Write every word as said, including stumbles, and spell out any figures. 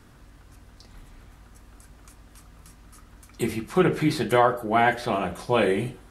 If you put a piece of dark wax on a clay,